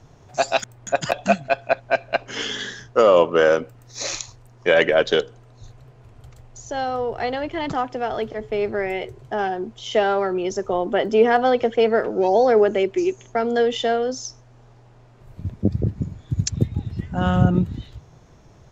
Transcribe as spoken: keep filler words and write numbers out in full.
Oh man, yeah, I gotcha. So I know we kind of talked about like your favorite um, show or musical, but do you have like a favorite role, or would they be from those shows? Um.